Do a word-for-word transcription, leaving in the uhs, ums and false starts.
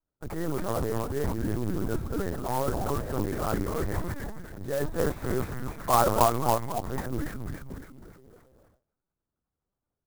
کے مطابق اور نکالیے ہیں جیسے